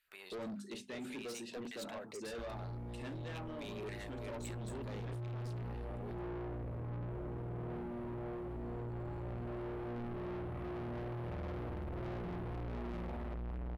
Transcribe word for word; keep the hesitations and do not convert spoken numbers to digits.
Und ich denke, dass ich mich dann einfach selber kennenlerne und ich möchte auch sowieso da helfen.